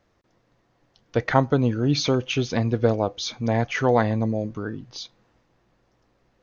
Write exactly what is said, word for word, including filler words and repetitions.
The company researches and develops natural animal breeds.